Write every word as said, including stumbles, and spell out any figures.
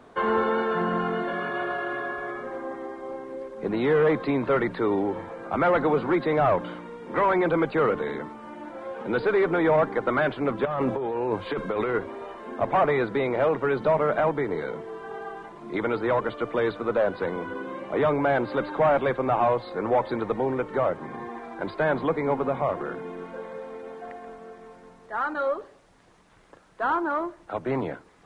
In the year eighteen thirty-two, America was reaching out, growing into maturity. In the city of New York, at the mansion of John Boole, shipbuilder, a party is being held for his daughter, Albina. Even as the orchestra plays for the dancing, a young man slips quietly from the house and walks into the moonlit garden and stands looking over the harbor. Donald? Donald? Albina,